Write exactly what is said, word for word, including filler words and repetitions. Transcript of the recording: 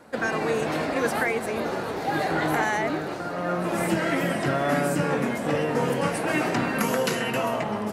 About a week. It was crazy. Uh,